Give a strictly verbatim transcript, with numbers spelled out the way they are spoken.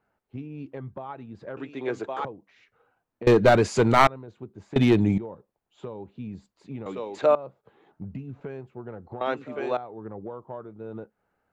He embodies everything he as embodies. a coach that is synonymous with the city of New York. So he's, you know, so, tough, defense. We're going to grind defense. people out. We're going to work harder than it.